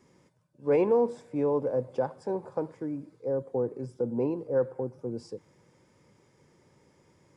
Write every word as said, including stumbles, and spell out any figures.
Reynolds Field at Jackson County Airport is the main airport for the city.